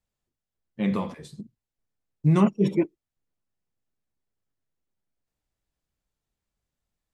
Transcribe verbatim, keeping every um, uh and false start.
Entonces, no sé si